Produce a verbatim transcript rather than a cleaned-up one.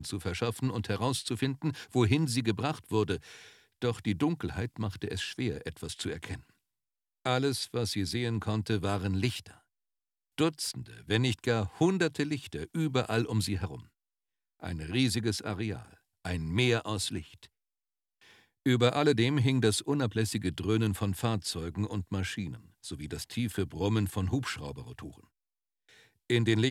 zu verschaffen und herauszufinden, wohin sie gebracht wurde, doch die Dunkelheit machte es schwer, etwas zu erkennen. Alles, was sie sehen konnte, waren Lichter. Dutzende, wenn nicht gar hunderte Lichter überall um sie herum. Ein riesiges Areal, ein Meer aus Licht. Über alledem hing das unablässige Dröhnen von Fahrzeugen und Maschinen, sowie das tiefe Brummen von Hubschrauberrotoren. In den